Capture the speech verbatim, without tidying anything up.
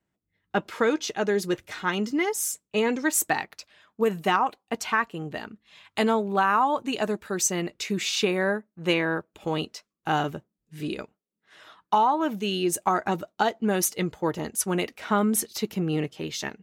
Approach others with kindness and respect without attacking them, and allow the other person to share their point of view. All of these are of utmost importance when it comes to communication.